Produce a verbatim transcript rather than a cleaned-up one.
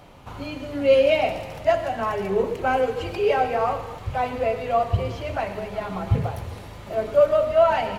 ပြည်သူတွေရဲ့ပြဿနာတွေကိုကျမတို့ထိထိရောက်ရောက်ကင်တွယ်ပြီးတော့ဖြေရှင်းပိုင်ခွင့်ရမှာဖြစ်ပါတယ်အဲတော့တော်တော်ပြောရရင်